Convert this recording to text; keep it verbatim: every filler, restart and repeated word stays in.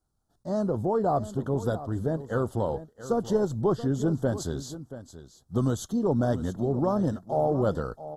and avoid obstacles that prevent airflow, such as bushes and fences. The mosquito magnet will run in all weather,